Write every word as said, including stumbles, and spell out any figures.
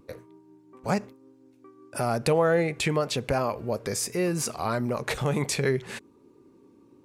What? Uh, don't worry too much about what this is. I'm not going to.